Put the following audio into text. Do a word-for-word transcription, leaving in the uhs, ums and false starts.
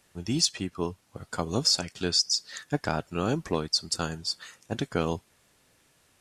These people were a couple of cyclists, a gardener employed sometimes, and a girl.